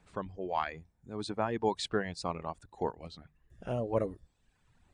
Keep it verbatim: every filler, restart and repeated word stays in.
from Hawaii. That was a valuable experience on and off the court, wasn't it? Uh, what a